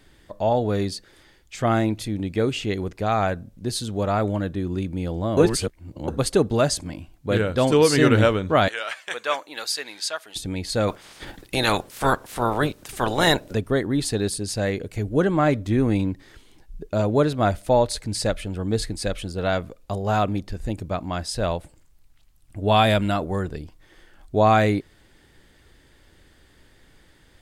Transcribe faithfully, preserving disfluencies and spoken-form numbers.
Always trying to negotiate with God. This is what I want to do. Leave me alone. But, but still bless me. But yeah, don't still let me go to me. heaven. Right. Yeah. But don't, you know, send any sufferings to me. So, you know, for for re, for Lent, the Great Reset is to say, okay, what am I doing? Uh, what is my false conceptions or misconceptions that I've allowed me to think about myself? Why I'm not worthy? Why